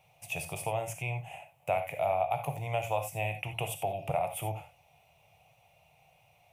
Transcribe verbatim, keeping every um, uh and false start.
s československým, tak ako vnímaš vlastne túto spoluprácu?